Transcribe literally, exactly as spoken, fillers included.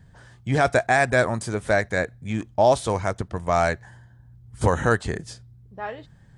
you have to add that onto the fact that you also have to provide for her kids. That is